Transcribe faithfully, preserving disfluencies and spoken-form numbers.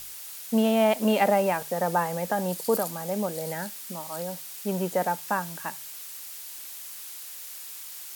มีมีอะไรอยากจะระบายไหมตอนนี้พูดออกมาได้หมดเลยนะหมอยินดีจะรับฟังค่ะ